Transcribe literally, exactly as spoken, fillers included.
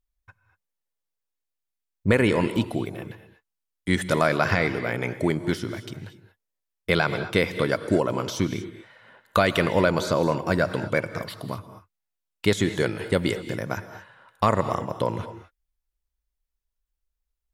Meri on ikuinen, yhtä lailla häilyväinen kuin pysyväkin. Elämän kehto ja kuoleman syli, kaiken olemassaolon ajaton vertauskuva. Kesytön ja viettelevä, arvaamaton,